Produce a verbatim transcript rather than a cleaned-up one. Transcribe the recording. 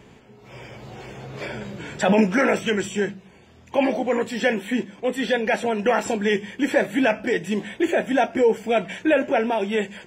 Ça m'a grand yeux, monsieur. Comment comprendre une petite jeune fille, une petite jeune garçon dans l'assemblée, il fait ville à paix, il fait ville à paix offrande, l'elle pour le marier,